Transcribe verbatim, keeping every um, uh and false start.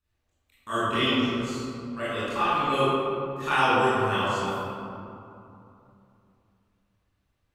are dangerous, right? Like talking about Kyle Rittenhouse and